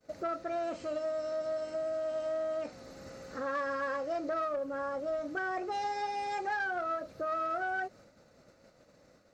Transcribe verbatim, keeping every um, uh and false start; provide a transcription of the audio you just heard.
Copreșe, avem dom, avem bărbe, noci,